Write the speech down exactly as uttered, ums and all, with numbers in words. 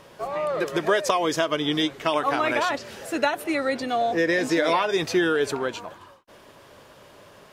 The, the Brits always have a unique color combination. Oh my gosh, so that's the original It is, the, a lot of the interior is original.